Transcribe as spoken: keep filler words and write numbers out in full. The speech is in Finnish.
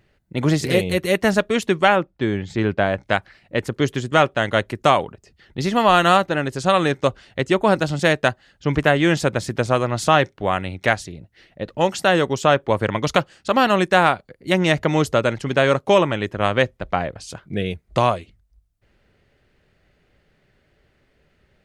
Niin kuin siis, niin. Et, et, ethän sä pysty välttyyn siltä, että et sä pystyisit välttämään kaikki taudit. Niin siis mä vaan aina ajattelen, että se salaliitto, että jokuhan tässä on se, että sun pitää jynssätä sitä saatana saippua niihin käsiin. Että onko tää joku saippuafirma? Koska samaan oli tää, jengi ehkä muistaa tämän, että sun pitää juoda kolme litraa vettä päivässä. Niin. Tai